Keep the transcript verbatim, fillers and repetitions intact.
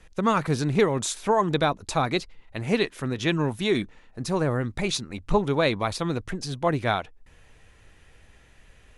The markers and heralds thronged about the target and hid it from the general view until they were impatiently pulled away by some of the prince's bodyguard.